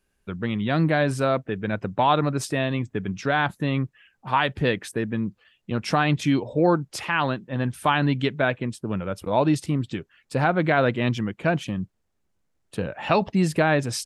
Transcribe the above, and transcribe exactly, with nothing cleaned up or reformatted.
They're bringing young guys up. They've been at the bottom of the standings. They've been drafting high picks. They've been, you know, trying to hoard talent and then finally get back into the window. That's what all these teams do. To have a guy like Andrew McCutchen to help these guys